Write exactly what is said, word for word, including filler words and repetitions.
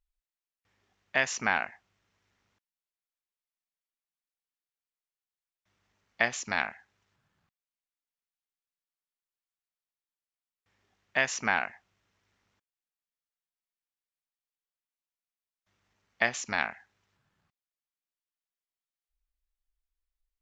esmer esmer esmer esmer